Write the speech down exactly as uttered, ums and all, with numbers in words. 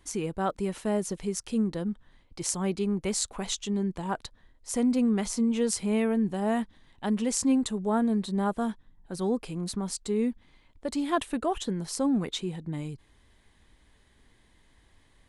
see about the affairs of his kingdom, deciding this question and that, sending messengers here and there, and listening to one and another, as all kings must do, that he had forgotten the song which he had made.